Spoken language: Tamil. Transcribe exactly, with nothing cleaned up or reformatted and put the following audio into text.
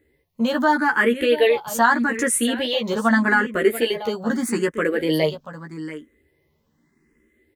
நிர்வாக அறிக்கைகள் சார்பற்ற சிபிஐ நிறுவனங்களால் பரிசீலித்து உறுதி செய்யப்படுவதில்லை.